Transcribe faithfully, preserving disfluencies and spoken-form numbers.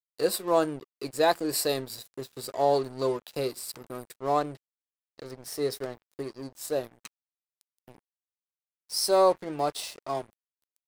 this run exactly the same as if this was all in lowercase. We're going to run. As you can see, it's running completely the same. So, pretty much, um,